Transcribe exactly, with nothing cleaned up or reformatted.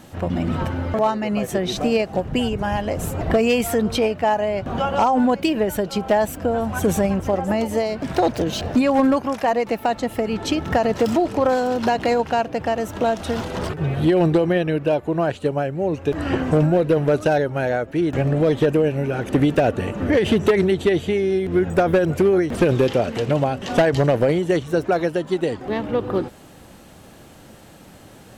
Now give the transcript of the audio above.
pomenit. Oamenii să știe, copiii mai ales, că ei sunt cei care au motive să citească, să se informeze. Totuși, e un lucru care te face fericit, care te bucură dacă e o carte care îți place. E un domeniu de a cunoaște mai multe, un mod de învățare mai rapid, în orice domeniu de activitate. E și tehnice și de aventuri, sunt de toate, numai să ai bunăvoință și să-ți placă să citești. Mi-a plăcut.